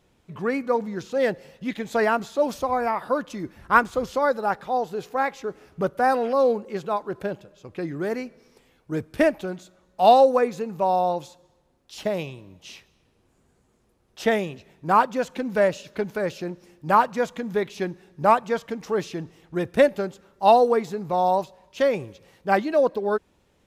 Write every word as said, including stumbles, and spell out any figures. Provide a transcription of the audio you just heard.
Grieved over your sin, you can say, I'm so sorry I hurt you. I'm so sorry that I caused this fracture, but that alone is not repentance. Okay, you ready? Repentance always involves change. Change. Not just confession, not just conviction, not just contrition. Repentance always involves change. Now, you know what the word